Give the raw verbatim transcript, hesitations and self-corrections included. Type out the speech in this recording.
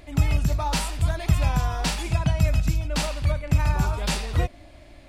And used about six hundred times. We got A F G in the motherfucking house.